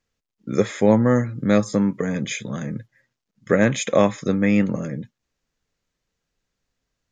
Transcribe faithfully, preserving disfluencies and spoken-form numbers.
The former Meltham Branch Line branched off the main line.